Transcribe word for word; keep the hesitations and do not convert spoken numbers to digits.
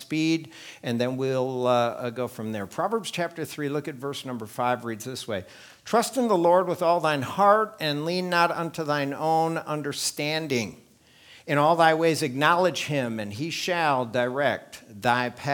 speed, and then we'll uh, go from there. Proverbs chapter three, look at verse number five, reads this way. Trust in the Lord with all thine heart, and lean not unto thine own understanding. In all thy ways acknowledge him, and he shall direct thy path.